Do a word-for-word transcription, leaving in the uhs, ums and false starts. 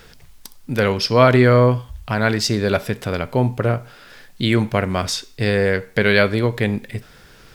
de los usuarios, análisis de la cesta de la compra y un par más. Eh, pero ya os digo que